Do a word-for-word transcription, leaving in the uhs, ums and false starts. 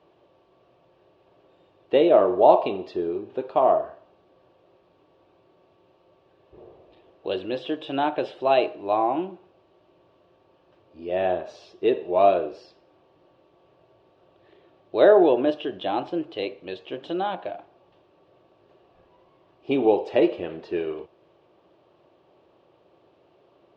They are walking to the car. Was Mister Tanaka's flight long? Yes, it was. Where will Mister Johnson take Mister Tanaka? He will take him to